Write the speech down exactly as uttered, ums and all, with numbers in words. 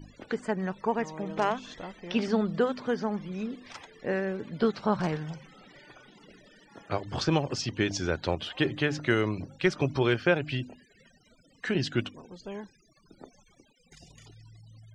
que ça ne leur correspond pas, qu'ils ont d'autres envies, euh, d'autres rêves. Alors, pour s'émanciper de ces attentes, qu'est-ce que, qu'est-ce qu'on pourrait faire et puis que risque-t-on ?